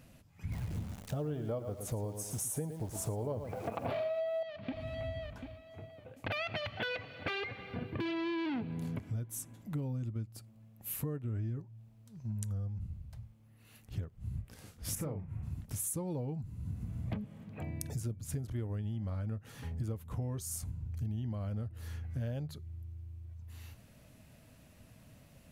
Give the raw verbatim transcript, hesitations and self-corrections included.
I really love that solo. It's a simple solo. Let's go a little bit further here. Um, here. So, the solo, is a, since we are in E minor, is of course in E minor, and